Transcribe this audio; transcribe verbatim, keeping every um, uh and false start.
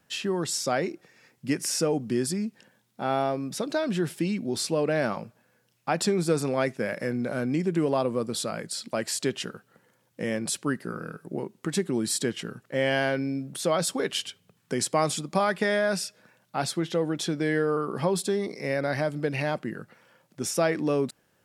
your site gets so busy, um, sometimes your feed will slow down. iTunes doesn't like that, and uh, neither do a lot of other sites like Stitcher and Spreaker, well, particularly Stitcher. And so I switched. They sponsored the podcast. I switched over to their hosting, and I haven't been happier. The site loads